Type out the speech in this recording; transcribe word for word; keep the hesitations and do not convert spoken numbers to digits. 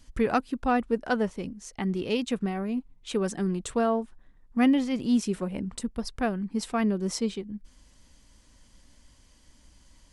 preoccupied with other things, and the age of Mary, she was only twelve, rendered it easy for him to postpone his final decision.